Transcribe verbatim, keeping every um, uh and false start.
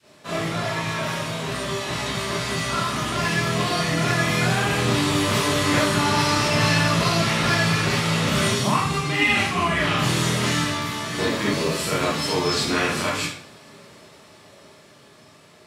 People are fed up for this man fashion.